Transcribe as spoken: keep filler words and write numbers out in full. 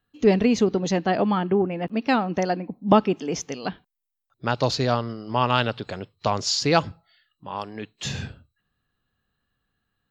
liittyen riisuutumiseen tai omaan duuniin, että mikä on teillä niin kuin bucket listillä? Mä tosiaan, mä oon aina tykännyt tanssia. Mä oon nyt